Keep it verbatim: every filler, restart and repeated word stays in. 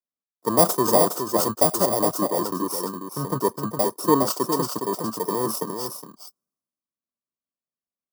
The net result is a better energy resolution inhibited by pure statistical considerations.